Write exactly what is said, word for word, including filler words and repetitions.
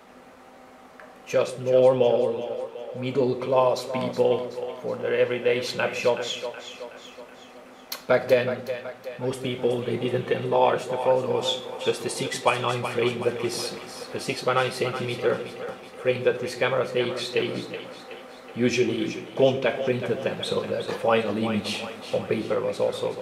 Just normal, middle-class people for their everyday snapshots. Back then, most people, they didn't enlarge the photos, just the six by nine frame that this, the six by nine centimeter frame that this camera takes, they usually contact printed them, so that the final image on paper was also